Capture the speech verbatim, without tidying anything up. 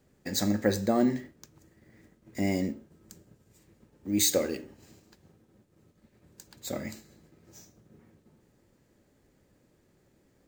And so I'm going to press done and restart it. Sorry.